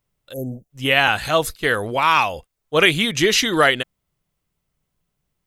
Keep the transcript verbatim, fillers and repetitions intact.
And yeah, healthcare. Wow. What a huge issue right now.